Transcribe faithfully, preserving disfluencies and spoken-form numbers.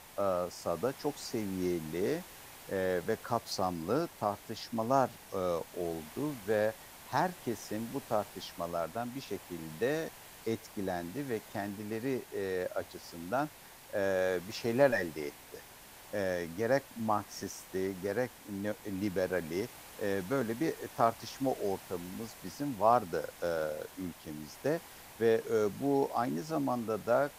eee, sada çok seviyeli, eee, ve kapsamlı tartışmalar, eee, oldu ve herkesin bu tartışmalardan bir şekilde etkilendi ve kendileri, eee, açısından, eee, bir şeyler elde etti. Eee, gerek Marksist'i gerek neo liberali, eee, böyle bir tartışma ortamımız bizim vardı, eee, ülkemizde ve, eee, bu aynı zamanda da